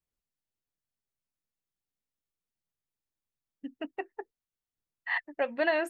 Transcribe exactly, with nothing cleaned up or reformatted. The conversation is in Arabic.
ربنا